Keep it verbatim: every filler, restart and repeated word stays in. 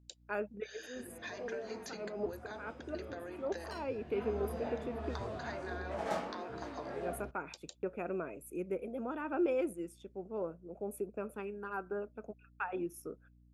Às vezes, quando sai uma música rápida, não sai. Teve música que eu tive que nessa parte, que eu quero mais. E, de, e demorava meses, tipo, pô, não consigo pensar em nada pra completar isso.